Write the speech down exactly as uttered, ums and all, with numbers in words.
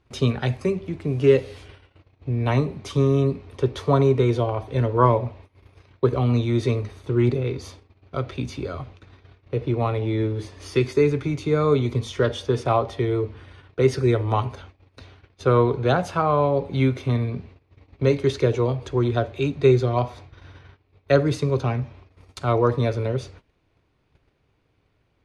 I think you can get nineteen to twenty days off in a row with only using three days of P T O. If you want to use six days of P T O, you can stretch this out to basically a month. So that's how you can make your schedule to where you have eight days off every single time uh, working as a nurse.